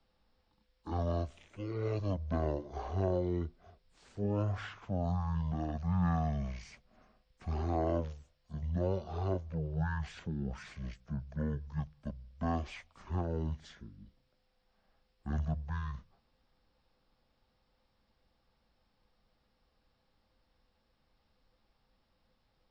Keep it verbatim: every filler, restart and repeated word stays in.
And I thought about how frustrating that is to have not have the resources to go get the best counsel and to be